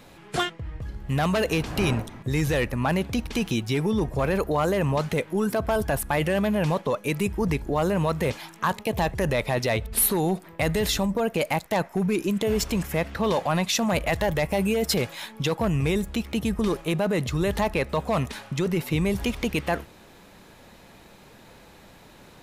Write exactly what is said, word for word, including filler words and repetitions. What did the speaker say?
Number eighteen, Lizaad মানে টিকটিকি, যেগুলো ঘরের ওয়ালের মধ্যে উল্টাপাল্টা স্পাইডারম্যানের মতো এদিক ওদিক ওয়ালের মধ্যে আটকে থাকতে দেখা যায়। সো এদের সম্পর্কে একটা খুবই ইন্টারেস্টিং ফ্যাক্ট হলো, অনেক সময় এটা দেখা গিয়েছে যখন মেল টিকটিকিগুলো এভাবে ঝুলে থাকে তখন যদি ফিমেল টিকটিকি তার